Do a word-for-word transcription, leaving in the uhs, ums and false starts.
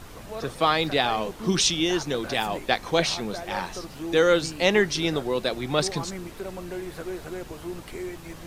to find out who she is, no doubt. That question was asked. There is energy in the world that we must consume.